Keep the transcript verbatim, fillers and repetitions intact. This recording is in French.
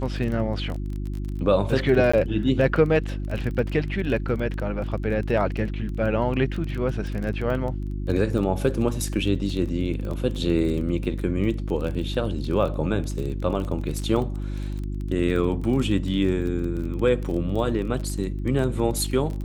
c'est une invention. Bah, en Parce fait, que la, la comète, elle fait pas de calcul, la comète, quand elle va frapper la Terre, elle calcule pas l'angle et tout, tu vois, ça se fait naturellement. Exactement, en fait, moi, c'est ce que j'ai dit. J'ai dit, en fait, j'ai mis quelques minutes pour réfléchir. J'ai dit, ouais, quand même, c'est pas mal comme question. Et au bout, j'ai dit, euh, ouais, pour moi, les maths, c'est une invention